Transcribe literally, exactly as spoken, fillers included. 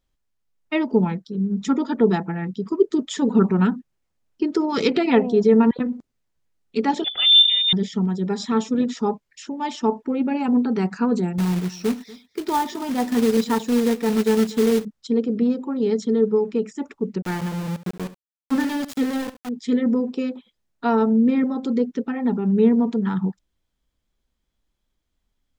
এরকম আর কি, ছোটখাটো ব্যাপার আর কি, খুবই তুচ্ছ ঘটনা। কিন্তু এটাই আর কি, হুম। যে মানে এটা আসলে আমাদের সমাজে বা শাশুড়ির সব সময় সব পরিবারে এমনটা দেখাও যায় না অবশ্য। কিন্তু অনেক সময় দেখা যায় যে শাশুড়িরা কেন যেন ছেলে ছেলেকে বিয়ে করিয়ে ছেলের বউকে একসেপ্ট করতে পারে না। ওরা যেন ছেলে ছেলের বউকে আহ মেয়ের মতো দেখতে পারে না, বা মেয়ের মতো না হোক।